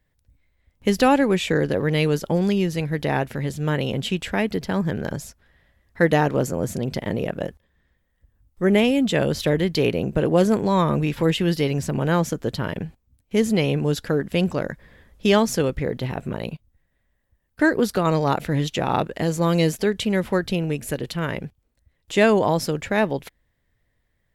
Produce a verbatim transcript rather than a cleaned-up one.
His daughter was sure that Renee was only using her dad for his money, and she tried to tell him this. Her dad wasn't listening to any of it. Renee and Joe started dating, but it wasn't long before she was dating someone else at the time. His name was Kurt Winkler. He also appeared to have money. Kurt was gone a lot for his job, as long as thirteen or fourteen weeks at a time. Joe also traveled.